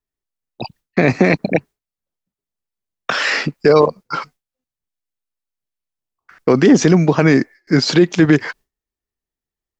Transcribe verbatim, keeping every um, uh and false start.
Ya o, o değil senin bu hani sürekli bir